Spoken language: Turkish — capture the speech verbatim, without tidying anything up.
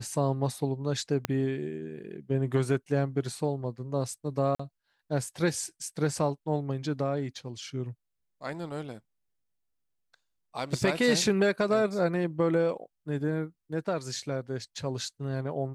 Sağıma solumda işte bir beni gözetleyen birisi olmadığında aslında daha, yani stres stres altında olmayınca daha iyi çalışıyorum. Aynen öyle. Abi E Peki zaten şimdiye kadar evet. hani böyle ne denir, ne tarz işlerde çalıştın, yani on,